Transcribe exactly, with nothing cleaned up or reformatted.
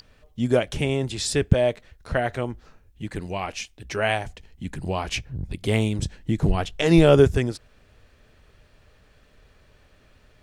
You got cans, you sit back, crack them. You can watch the draft. You can watch the games. You can watch any other thing.